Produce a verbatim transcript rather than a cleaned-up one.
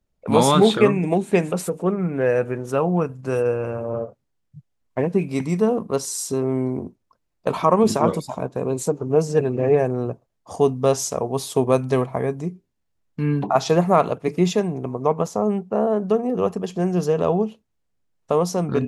ما بص، هو ممكن الشباب. ممكن بس نكون آه، بنزود آه، الحاجات الجديدة بس. آم، الحرامي ساعات وساعات يعني لسه بننزل اللي هي ال- خد بس او بص وبدل والحاجات دي. امم. عشان احنا على الابليكيشن لما بنقعد مثلا، انت الدنيا دلوقتي مش بننزل زي الاول. فمثلا